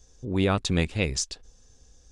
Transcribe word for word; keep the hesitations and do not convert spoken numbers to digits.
We ought to make haste.